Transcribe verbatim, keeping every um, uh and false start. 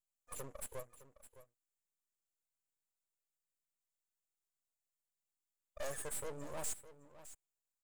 آخر فيلم مصري